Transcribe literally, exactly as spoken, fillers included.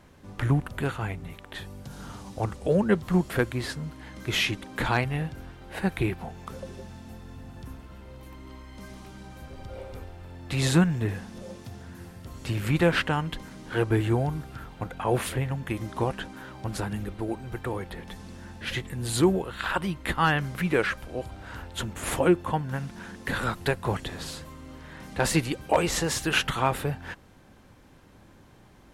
Blut gereinigt. Und ohne Blutvergießen geschieht keine Vergebung. Die Sünde, die Widerstand, Rebellion und Auflehnung gegen Gott und seinen Geboten bedeutet, steht in so radikalem Widerspruch zum vollkommenen Charakter Gottes, dass sie die äußerste Strafe